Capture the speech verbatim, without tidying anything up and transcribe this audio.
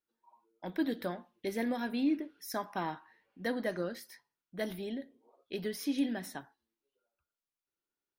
En peu de temps, les Almoravides s'emparent d'Aoudaghost, d'Alvil et de Sijilmassa.